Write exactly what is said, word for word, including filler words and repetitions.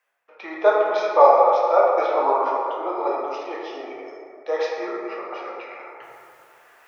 L'activitat principal de l'estat és la manufactura de la indústria química, tèxtil i farmacèutica.